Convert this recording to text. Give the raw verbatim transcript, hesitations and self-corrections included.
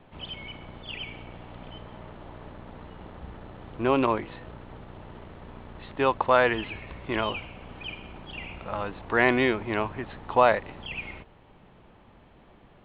No noise. Still quiet as, you know, uh, it's brand new, you know, it's quiet.